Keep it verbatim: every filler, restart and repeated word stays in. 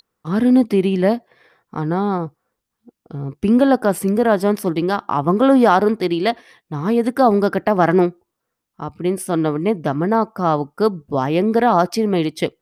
யாருன்னு தெரியல. ஆனா, அ பிங்களக்கா சிங்கராஜான்னு சொல்றீங்க. அவங்களும் யாருன்னு தெரியல. நான் எதுக்கு அவங்க கிட்ட வரணும்? அப்படின்னு சொன்ன உடனே தமன்னா அக்காவுக்கு பயங்கர ஆச்சரியமாயிடுச்சு.